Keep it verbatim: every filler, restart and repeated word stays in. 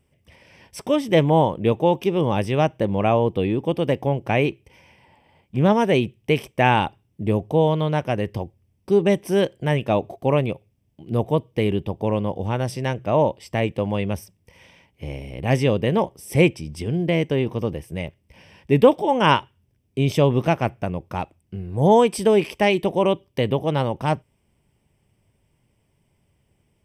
少しでも旅行気分を味わってもらおうということで、今回今まで行ってきた旅行の中で特別何かを心に残っているところのお話なんかをしたいと思います。えー、ラジオでの聖地巡礼ということですね。で、どこが印象深かったのか、もう一度行きたいところってどこなのか